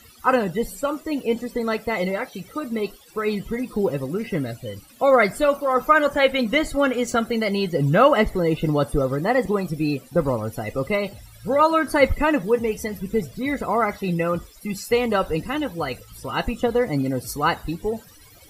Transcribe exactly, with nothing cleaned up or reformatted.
I don't know, just something interesting like that, and it actually could make for a pretty cool evolution method. Alright, so for our final typing, this one is something that needs no explanation whatsoever, and that is going to be the Brawler type, okay? Brawler type kind of would make sense because deers are actually known to stand up and kind of like slap each other and, you know, slap people.